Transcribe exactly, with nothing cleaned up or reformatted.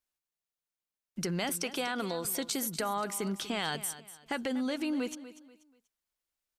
Domestic animals such as dogs and cats have been living with